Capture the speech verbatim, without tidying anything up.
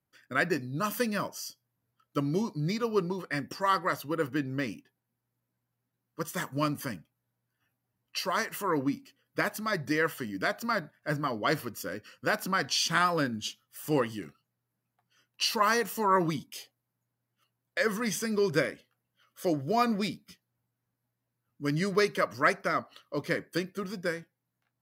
and I did nothing else, the move, needle would move and progress would have been made. What's that one thing? Try it for a week. That's my dare for you. That's my, as my wife would say, that's my challenge for you. Try it for a week. Every single day. For one week. When you wake up, write down, okay, think through the day.